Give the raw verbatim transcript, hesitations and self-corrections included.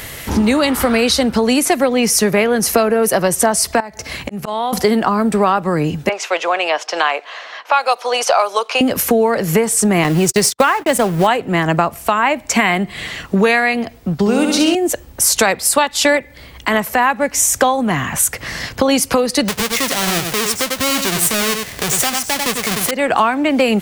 New information. Police have released surveillance photos of a suspect involved in an armed robbery. Thanks for joining us tonight. Fargo police are looking for this man. He's described as a white man, about five ten, wearing blue jeans, striped sweatshirt, and a fabric skull mask. Police posted the pictures on their Facebook page and say the suspect is considered armed and dangerous.